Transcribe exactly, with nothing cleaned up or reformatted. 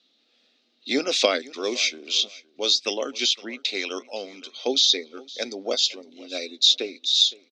Unified Grocers was the largest retailer-owned wholesaler in the western United States.